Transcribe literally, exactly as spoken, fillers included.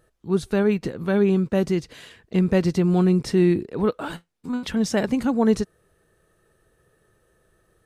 was very, very embedded, embedded in wanting to. Well, what am I trying to say? I think I wanted to